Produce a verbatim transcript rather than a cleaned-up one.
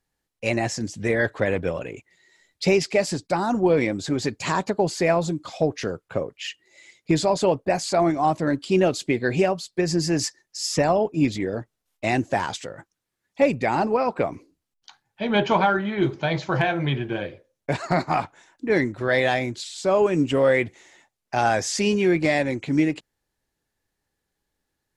in essence, their credibility. Today's guest is Don Williams, who is a tactical sales and culture coach. He's also a best-selling author and keynote speaker. He helps businesses sell easier and faster. Hey, Don, welcome. Hey, Mitchell, how are you? Thanks for having me today. I'm doing great. I so enjoyed uh, seeing you again and communicating.